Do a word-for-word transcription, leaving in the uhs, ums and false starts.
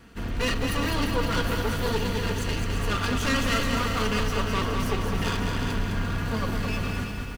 It, it's a really cool concept. It's really easy to see. So I'm sure there's more photos of